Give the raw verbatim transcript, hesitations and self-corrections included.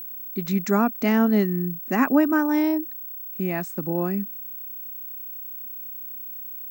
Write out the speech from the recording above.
"Did you drop down in that way, my lad?" he asked the boy.